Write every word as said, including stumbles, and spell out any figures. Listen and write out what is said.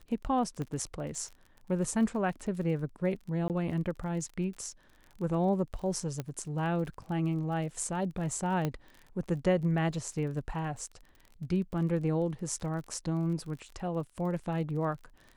He paused at this place, where the central activity of a great railway enterprise beats, with all the pulses of its loud, clanging life, side by side with the dead majesty of the past, deep under the old historic stones which tell of fortified York,